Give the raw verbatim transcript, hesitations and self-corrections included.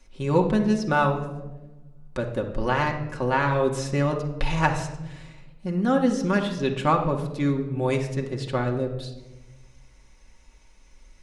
He opened his mouth, but the black cloud sailed past, and not as much as a drop of dew moistened his dry lips.